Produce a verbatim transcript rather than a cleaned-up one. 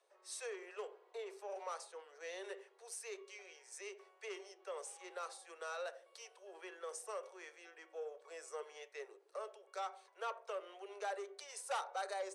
selon information joine pour sécuriser pénitencier national qui trouvait dans centre-ville de Port-au-Prince en internaute. En tout cas, n'attend moun gade qui ça bagay